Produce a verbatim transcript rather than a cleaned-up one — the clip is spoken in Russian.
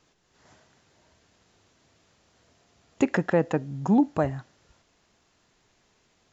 ты какая то глупая